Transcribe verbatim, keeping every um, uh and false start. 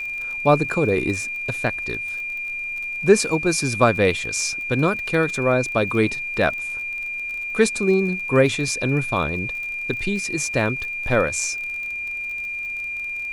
while the coda is effective. This opus is vivacious, but not characterized by great depth. Crystalline, gracious, and refined, the piece is stamped Paris.